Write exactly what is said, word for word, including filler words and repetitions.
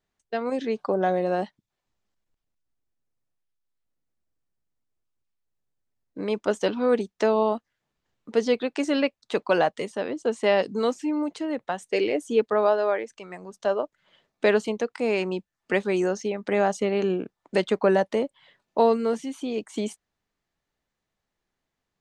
Está muy rico, la verdad. Mi pastel favorito, pues yo creo que es el de chocolate, ¿sabes? O sea, no soy mucho de pasteles y he probado varios que me han gustado, pero siento que mi preferido siempre va a ser el de chocolate. O no sé si existe